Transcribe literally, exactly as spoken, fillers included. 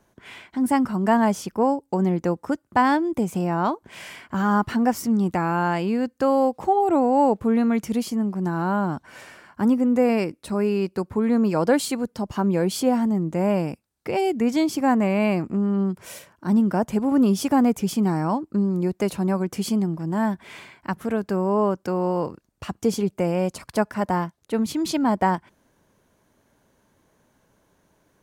항상 건강하시고 오늘도 굿밤 되세요. 아, 반갑습니다. 이유 또 콩으로 볼륨을 들으시는구나. 아니 근데 저희 또 볼륨이 여덟 시부터 밤 열 시에 하는데 꽤 늦은 시간에 음 아닌가? 대부분 이 시간에 드시나요? 음 요때 저녁을 드시는구나. 앞으로도 또 밥 드실 때 적적하다, 좀 심심하다